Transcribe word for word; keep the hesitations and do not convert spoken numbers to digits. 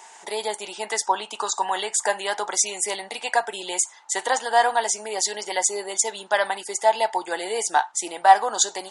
Entre ellas, dirigentes políticos como el ex candidato presidencial Enrique Capriles se trasladaron a las inmediaciones de la sede del SEBIN para manifestarle apoyo a Ledesma. Sin embargo, no se tenía